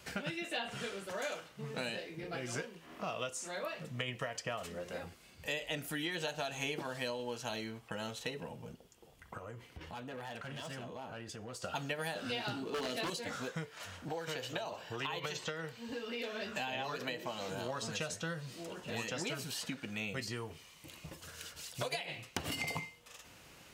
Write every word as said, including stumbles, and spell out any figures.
We just asked if it was the road. Right. Exa- oh, that's right way. Main practicality right there. Yeah. And, and for years I thought Haverhill was how you pronounced Haverhill, but really, I've never had to pronounce it out loud. How do you say Worcester? I've never had. Yeah, well, it's Worcester, but Worcester. No, Leominster. Leominster. I always made fun of that. Worcester. Worcester. We have some stupid names. We do. Okay.